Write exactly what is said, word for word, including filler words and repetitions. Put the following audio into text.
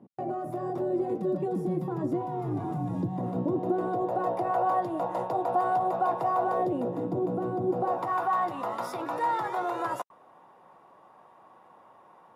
Gosta do jeito que eu sei fazer. Upa, upa, cavalinho. Upa, upa, cavalinho. Upa, upa, cavalinho. Sentando no maço.